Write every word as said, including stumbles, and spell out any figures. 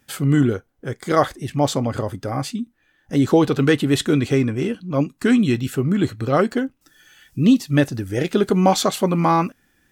formule uh, kracht is massa maal gravitatie. En je gooit dat een beetje wiskundig heen en weer. Dan kun je die formule gebruiken. Niet met de werkelijke massa's van de maan.